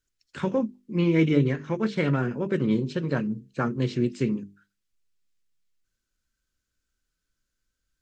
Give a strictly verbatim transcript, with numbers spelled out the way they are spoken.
เขาก็มีไอเดียอย่างเงี้ยเขาก็แชร์มาว่าเป็นอย่างนี้เช่นกันจากในชีวิตจริง